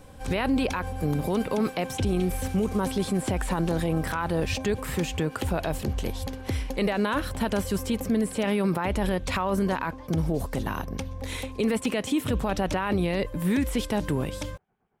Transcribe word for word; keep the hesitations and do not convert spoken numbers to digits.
Werden die Akten rund um Epsteins mutmaßlichen Sexhandelring gerade Stück für Stück veröffentlicht. In der Nacht hat das Justizministerium weitere tausende Akten hochgeladen. Investigativreporter Daniel wühlt sich da durch.